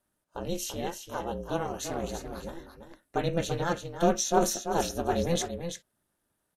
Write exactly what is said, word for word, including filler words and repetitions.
Alícia abandona la seva germana per imaginar tots els esdeveniments